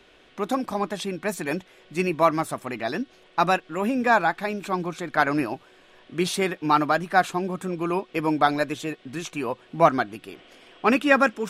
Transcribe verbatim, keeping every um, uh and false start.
প্রথম ক্ষমতাসীন প্রেসিডেন্ট যিনি বর্মা সফরে গেলেন। আবার রোহিঙ্গা রাখাইন সংঘর্ষের কারণেও বিশ্বের মানবাধিকার সংগঠনগুলো এবং বাংলাদেশের দৃষ্টিও বর্মার দিকে। অনেকেই আবার প্রশ্ন